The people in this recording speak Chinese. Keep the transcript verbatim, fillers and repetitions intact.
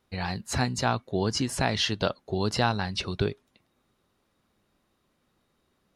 然参加国际赛事的国家篮球队。